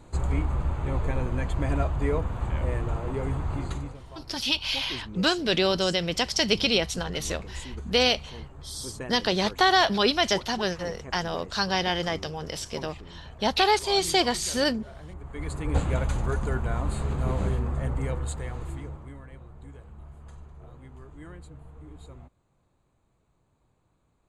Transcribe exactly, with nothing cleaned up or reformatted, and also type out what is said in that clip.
you know, kind of the next man up deal, and uh, you know, he's, he's 本当に文武両道でめちゃくちゃできるやつなんですよ。で、なんかやたら、もう今じゃ多分あの考えられないと思うんですけど、やたら先生がすっ